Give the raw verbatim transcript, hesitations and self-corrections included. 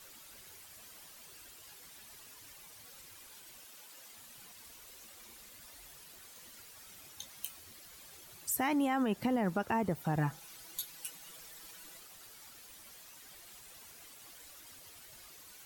Saniya mai kalar baƙa da fara.